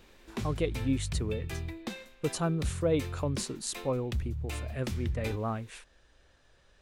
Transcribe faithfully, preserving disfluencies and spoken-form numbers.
I'll get used to it, but I'm afraid concerts spoil people for everyday life.